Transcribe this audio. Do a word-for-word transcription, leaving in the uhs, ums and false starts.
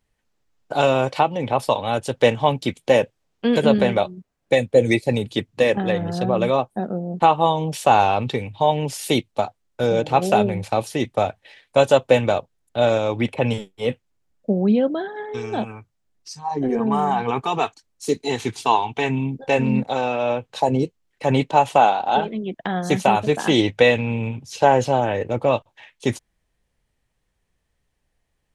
เอ่อทับหนึ่งทับสองอาจจะเป็นห้องกิฟเต็ดก็อืมอืมจะเป็นแบบเป็นเป็นวิทย์คณิตกิฟเต็ดอ่อะไรอย่างงี้ใช่ป่ะาแล้วก็เออเออถ้าห้องสามถึงห้องสิบอ่ะเออโทับสามถึงหทับสิบอ่ะก็จะเป็นแบบเอ่อวิทย์คณิต โหเยอะมาเออกใช่เอเยอะมากแล้วอก็แบบสิบเอ็ดสิบสองเป็นอืเป็นเอ่อมคณิตคณิตภาษานี่อังกฤษอ่าสิบสามสิบนี่ภาษาสี่เป็นใช่ใช่แล้วก็สิบ